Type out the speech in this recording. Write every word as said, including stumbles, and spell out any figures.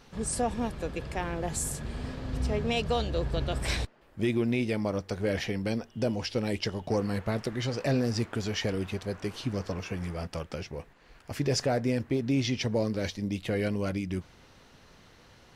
huszonhatodikán lesz, úgyhogy még gondolkodok. Végül négyen maradtak versenyben, de mostanáig csak a kormánypártok és az ellenzék közös jelöltjét vették hivatalosan nyilvántartásba. A Fidesz-ká dé en pé Dézsi Csaba Andrást indítja a januári idők.